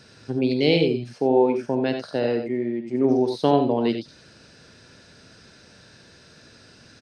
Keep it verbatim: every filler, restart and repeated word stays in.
terminé, il faut il faut mettre, heu, du du nouveau son dans l'équipe.